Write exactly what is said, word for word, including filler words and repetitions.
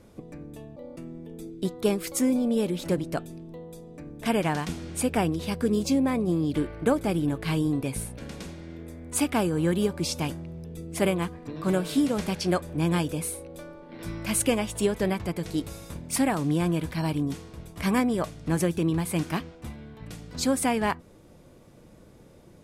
一見普通に見える人々、彼らは世界にひゃくにじゅうまんにんいるロータリーの会員です。世界をより良くしたい、それがこのヒーローたちの願いです。助けが必要となった時、空を見上げる代わりに鏡を覗いてみませんか？詳細は